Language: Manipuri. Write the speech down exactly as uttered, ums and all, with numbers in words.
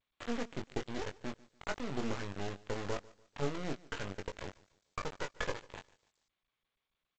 ꯍꯟꯗꯛꯀꯤ ꯆꯍꯤ ꯑꯁꯤ ꯑꯔꯣꯏꯕ ꯃꯍꯩ ꯂꯣꯏꯁꯪꯗ ꯍꯧꯅꯤ ꯈꯟꯕꯗ ꯑꯩ ꯈꯛꯇꯛ ꯈꯔ